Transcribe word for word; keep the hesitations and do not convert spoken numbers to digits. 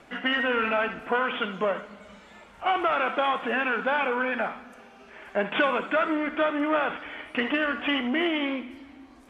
Either tonight in person, but I'm not about to enter that arena until the W W F can guarantee me